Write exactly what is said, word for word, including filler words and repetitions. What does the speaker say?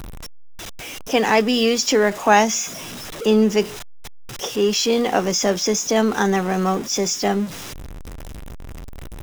Can I be used to request invocation of a subsystem on the remote system?